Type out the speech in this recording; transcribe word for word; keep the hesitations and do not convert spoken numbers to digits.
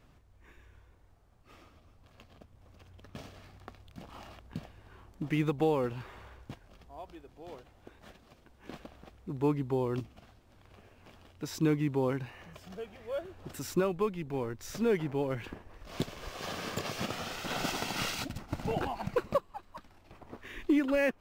Be the board. I'll be the board. The boogie board. The snoogie board. The snoogie what? It's a snow boogie board. Snoogie board. He landed.